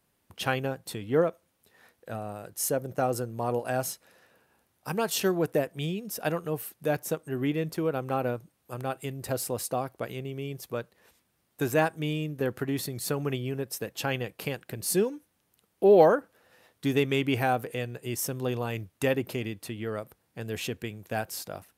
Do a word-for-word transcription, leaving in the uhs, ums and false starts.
China to Europe, uh, seven thousand Model S. I'm not sure what that means. I don't know if that's something to read into it. I'm not a, I'm not in Tesla stock by any means, but does that mean they're producing so many units that China can't consume? Or do they maybe have an assembly line dedicated to Europe and they're shipping that stuff?